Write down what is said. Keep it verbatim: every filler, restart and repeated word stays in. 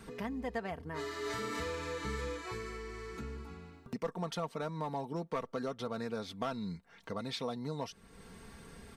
Cant de taverna. I per començar ho farem amb el grup Arpellots Havaneres Band, que va néixer l'any mil nou-cents...